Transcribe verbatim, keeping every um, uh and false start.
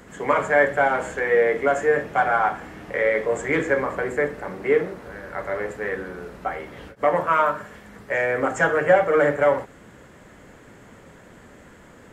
Sumarse a estas eh, clases para eh, conseguir ser más felices también eh, a través del baile. Vamos a eh, marcharnos ya, pero les esperamos.